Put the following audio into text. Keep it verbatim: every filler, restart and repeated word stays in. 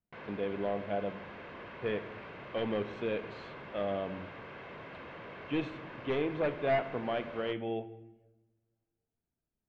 and David Long had a pick, almost six. Um, just games like that from Mike Grable,